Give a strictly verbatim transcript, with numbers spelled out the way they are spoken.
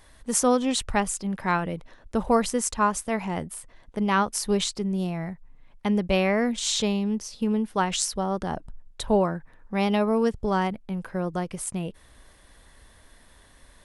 The soldiers pressed and crowded, the horses tossed their heads, the knout swished in the air, and the bare, shamed human flesh swelled up, tore, ran over with blood, and curled like a snake.